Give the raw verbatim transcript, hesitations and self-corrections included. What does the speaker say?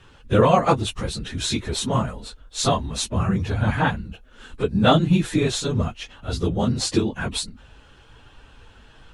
There are others present who seek her smiles, some aspiring to her hand, but none he fears so much as the one still absent.